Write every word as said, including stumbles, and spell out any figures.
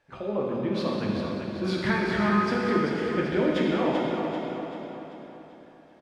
Hold up and do something, something. This is kind of counterintuitive, but, but don't you know?